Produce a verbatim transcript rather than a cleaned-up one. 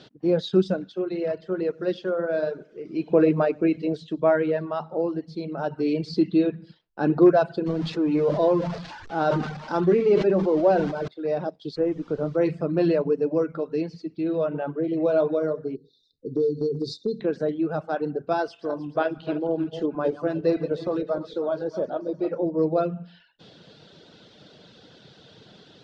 Dear Susan, truly, uh, truly a pleasure. Uh, equally, my greetings to Barry, Emma, all the team at the Institute, and good afternoon to you all. Um, I'm really a bit overwhelmed, actually, I have to say, because I'm very familiar with the work of the Institute, and I'm really well aware of the The, the, the speakers that you have had in the past, from Ban Ki-moon to my friend David O'Sullivan. So as I said, I'm a bit overwhelmed.